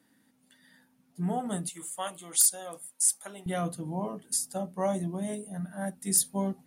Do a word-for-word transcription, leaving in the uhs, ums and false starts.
The moment you find yourself spelling out a word, stop right away and add this word